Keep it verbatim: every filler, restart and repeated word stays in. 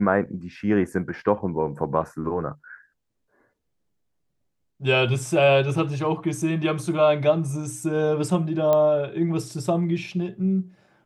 meinten, die Schiris sind bestochen worden von Barcelona. Ja, das, äh, das hatte ich auch gesehen. Die haben sogar ein ganzes, äh, was haben die da, irgendwas zusammengeschnitten